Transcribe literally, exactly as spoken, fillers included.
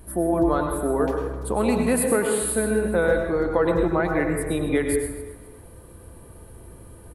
four one four. So only this person, uh, according to my grading scheme, gets